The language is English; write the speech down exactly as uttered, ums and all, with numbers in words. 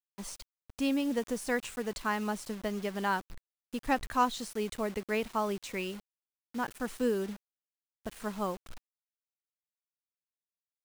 Deeming that the search for the time must have been given up, he crept cautiously toward the great holly tree, not for food, but for hope.